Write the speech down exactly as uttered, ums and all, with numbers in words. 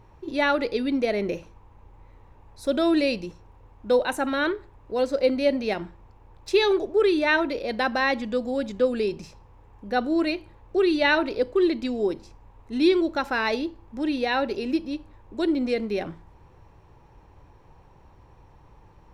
yawde e windere nde so dow leydi dow asaman wala so e nder ndiyam cewngu ɓuri yawde e dabaji dogoji dow leydi gabure ɓuri yawde e kulle diwoji lingu kafayi ɓuri yawde e liɗɗi gondi nder ndiyam